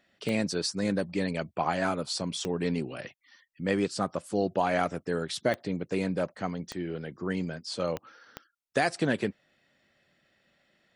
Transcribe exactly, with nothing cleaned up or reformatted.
Kansas, and they end up getting a buyout of some sort anyway. And maybe it's not the full buyout that they're expecting, but they end up coming to an agreement. So that's going to continue.